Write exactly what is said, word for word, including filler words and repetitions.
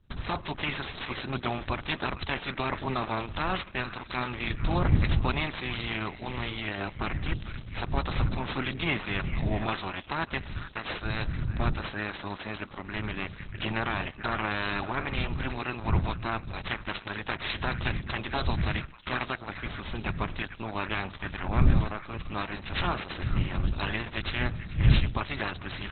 Faptul că ei să se susținut de un partid ar putea fi doar un avantaj pentru că în viitor exponenții unui partid să poată să consolideze o majoritate, să poată să soluționeze problemele generale. Dar oamenii în primul rând vor vota acea personalitate și dacă candidatul care chiar dacă va fi susținut de partid nu va avea încredere oamenilor, atunci nu are nicio șansă să fie ales. De ce? Și partidele ar trebui